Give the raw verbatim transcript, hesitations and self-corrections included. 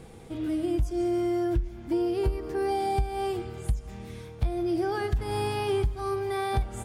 To be praised, and your faithfulness